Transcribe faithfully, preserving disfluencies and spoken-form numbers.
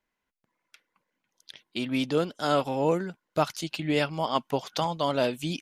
Il lui donne un rôle particulièrement important dans la vie